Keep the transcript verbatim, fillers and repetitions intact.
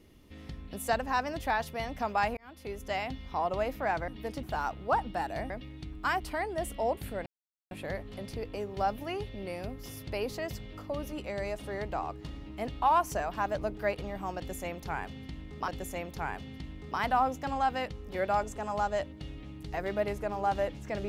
Instead of having the trash man come by here on Tuesday, haul it away forever, Vintage thought, what better? I turned this old furniture into a lovely, new, spacious, cozy area for your dog, and also have it look great in your home at the same time. At the same time. My dog's gonna love it, your dog's gonna love it, everybody's gonna love it. It's gonna be